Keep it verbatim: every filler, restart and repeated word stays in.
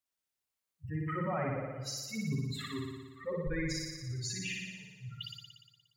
They provide a stimulus for broad-based conversational interest.